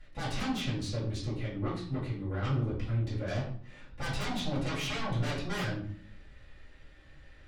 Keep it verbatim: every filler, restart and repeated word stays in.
"Attention," said Mister Kenwick, looking around with a plaintive air. "Attention that they've shot that man."